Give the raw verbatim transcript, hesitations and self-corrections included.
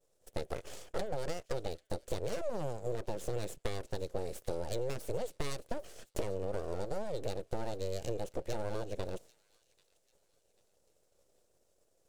Allora ho detto, chiamiamo una persona esperta di questo, e il massimo esperto, che è un urologo, il direttore di endoscopia urologica del